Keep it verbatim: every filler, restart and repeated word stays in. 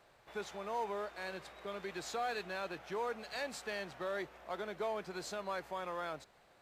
This one over, and it's going to be decided now that Jordan and Stansbury are going to go into the semifinal rounds.